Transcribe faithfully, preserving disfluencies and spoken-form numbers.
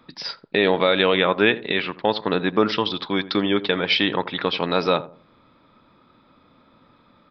Et on va aller regarder, et je pense qu'on a des bonnes chances de trouver Tomio Kamashi en cliquant sur NASA.